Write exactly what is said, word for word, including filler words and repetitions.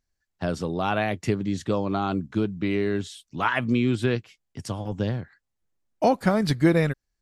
has a lot of activities going on, good beers, live music. It's all there. All kinds of good energy.